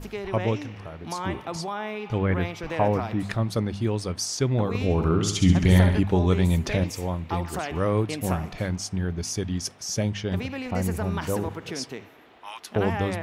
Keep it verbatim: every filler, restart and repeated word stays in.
public and private schools. The latest policy comes on the heels of similar orders to ban people living in tents along dangerous roads or in tents near the city's sanctioned tiny home villages. Hold those